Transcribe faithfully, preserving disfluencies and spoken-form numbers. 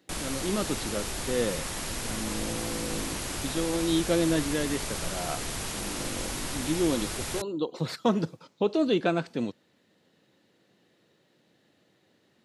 の今と違ってあの非常にいい加減な時代でしたから、あの授業にほとんどほとんどほとんど行かなくても